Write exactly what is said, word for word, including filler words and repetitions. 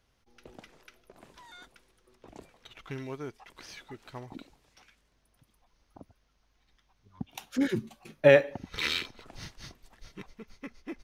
То тук не може да е, тук всичко е камък. Е.